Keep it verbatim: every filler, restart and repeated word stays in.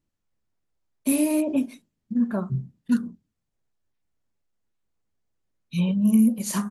えー、え、なんか、あえー、え、サッ